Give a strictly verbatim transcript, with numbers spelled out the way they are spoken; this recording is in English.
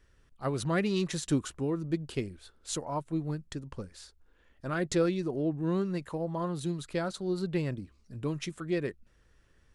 I was mighty anxious to explore the big caves, so off we went to the place. And I tell you, the old ruin they call Montezuma's castle is a dandy, and don't you forget it.